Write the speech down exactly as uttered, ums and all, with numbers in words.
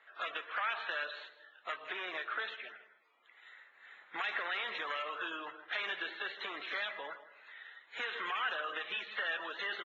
of the process of being a Christian. Michelangelo, who painted the Sistine Chapel, his motto that he said was his